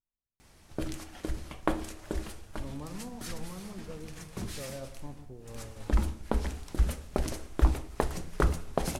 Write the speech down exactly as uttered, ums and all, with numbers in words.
Normalement, normalement, ils avaient dit que ça serait à fin pour... Euh...